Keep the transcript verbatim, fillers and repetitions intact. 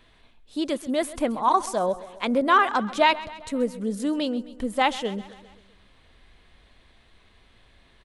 He dismissed him also, and did not object to his resuming possession